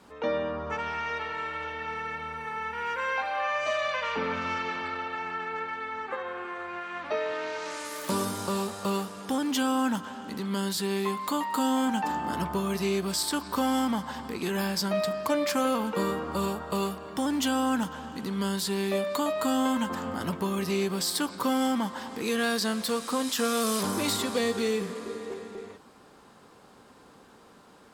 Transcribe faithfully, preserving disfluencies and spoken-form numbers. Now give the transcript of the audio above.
Say you coconut, man por di posso come, perché santo control. Oh oh oh, buongiorno, mi dimmi se io coconut, man por di posso come, perché santo control. Miss you baby.